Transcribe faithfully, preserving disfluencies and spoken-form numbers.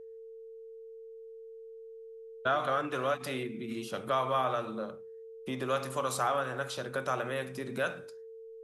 لا وكمان دلوقتي بيشجعوا بقى على ال... في دلوقتي فرص عمل هناك، شركات عالمية كتير جت،